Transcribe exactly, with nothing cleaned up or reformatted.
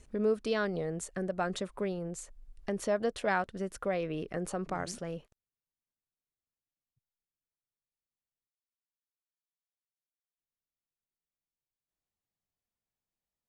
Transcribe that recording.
Remove the onions and a bunch of greens, and serve the trout with its gravy and some parsley.